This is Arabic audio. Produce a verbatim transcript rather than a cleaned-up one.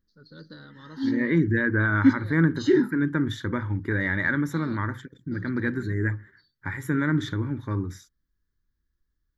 مسلسلات ما اعرفش. هي ايه ده ده حرفيا انت تحس ان انت مش شبههم كده، يعني انا مثلا ما اه اعرفش أعيش في مكان بجد زي ده. هحس ان انا مش شبههم خالص.